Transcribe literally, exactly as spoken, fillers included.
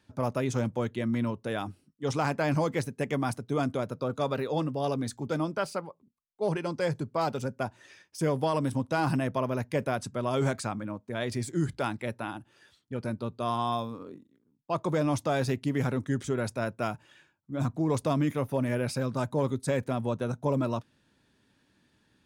pelata isojen poikien minuutteja. Jos lähdetään oikeasti tekemään sitä työntöä, että toi kaveri on valmis, kuten on tässä kohdin on tehty päätös, että se on valmis, mutta tämähän ei palvele ketään, että se pelaa yhdeksän minuuttia, ei siis yhtään ketään. Joten tota, pakko vielä nostaa esiin Kiviharjun kypsyydestä, että kuulostaa mikrofoni edessä joltain kolmekymmentäseitsemänvuotiaita kolmella